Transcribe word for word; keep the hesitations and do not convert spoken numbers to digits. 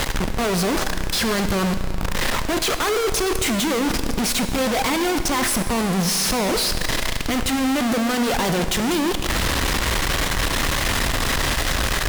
proposal, Q and A. What you undertake to do is to pay the annual tax upon the source and to remit the money either to me